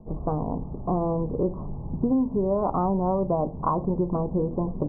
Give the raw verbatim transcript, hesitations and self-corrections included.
the science. And it's being here, I know that I can give my patients the